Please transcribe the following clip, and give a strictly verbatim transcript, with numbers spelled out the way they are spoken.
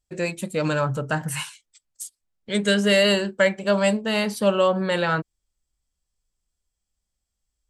te he dicho que yo me levanto tarde. Entonces, prácticamente solo me levanto